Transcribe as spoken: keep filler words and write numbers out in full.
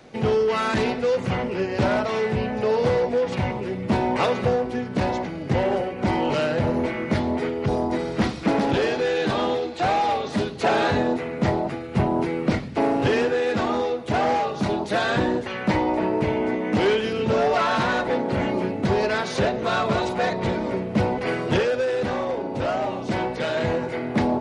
No, I ain't no fooling, I don't need no more schooling. I was born to just to walk the line. Living on Tulsa time. Living on Tulsa time. Well, you know I've been through it when I set my watch back to it. Living on Tulsa time.